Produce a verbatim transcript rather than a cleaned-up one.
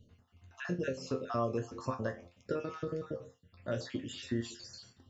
And there's uh, there's a connector uh, switch is